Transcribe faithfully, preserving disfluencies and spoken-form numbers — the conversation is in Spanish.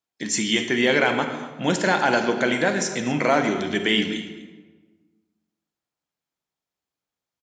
El siguiente diagrama muestra a las localidades en un radio de de Bailey.